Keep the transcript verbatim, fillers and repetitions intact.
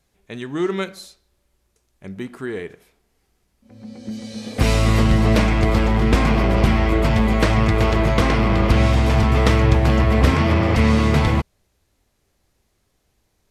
and your rudiments and be creative.